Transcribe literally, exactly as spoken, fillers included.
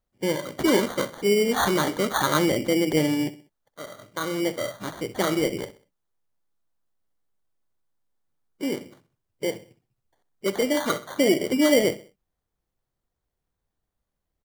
嗯，据我所知，还蛮多台湾人在那边呃当那个滑雪教练的。嗯，对，我觉得很酷，因为